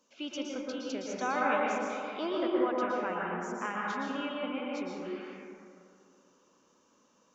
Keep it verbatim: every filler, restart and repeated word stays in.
Defeated for Teacher Star Race in the quarterfinals, and Julia Pinetto